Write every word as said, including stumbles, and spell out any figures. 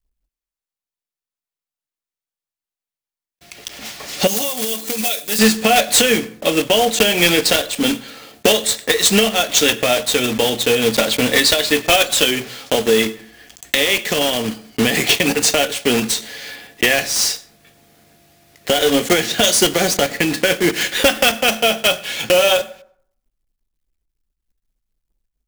Hello, welcome back. This is part two of the ball turning attachment, but it's not actually part two of the ball turning attachment, it's actually part two of the acorn making attachment. Yes, that, I'm afraid that's the best I can do. uh,